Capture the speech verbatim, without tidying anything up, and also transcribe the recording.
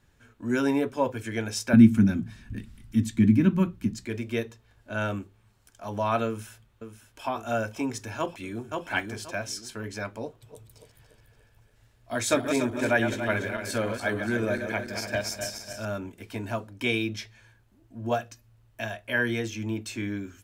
Really need to pull up if you're going to study for them. It's good to get a book. It's good to get um, a lot of, of uh, things to help you. Help Practice you, help tests, you. for example, are something that I use quite a bit. So I really like practice tests. Um, it can help gauge what uh, areas you need to